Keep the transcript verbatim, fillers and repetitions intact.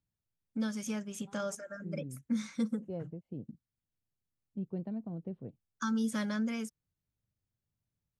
No sé si has visitado San Andrés. Sí, sí, a veces sí. Y cuéntame cómo te fue. A mí San Andrés